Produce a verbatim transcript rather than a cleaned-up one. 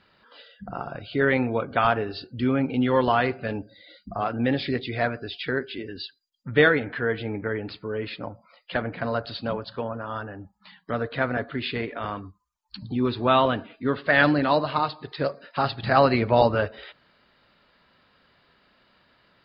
Uh, hearing what God is doing in your life and uh, the ministry that you have at this church is very encouraging and very inspirational. Kevin kind of lets us know what's going on. And Brother Kevin, I appreciate um, you as well and your family and all the hospital- hospitality of all the